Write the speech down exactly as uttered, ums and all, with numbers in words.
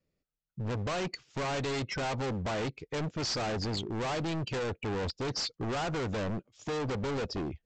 The Bike Friday travel bike emphasizes riding characteristics rather than foldability.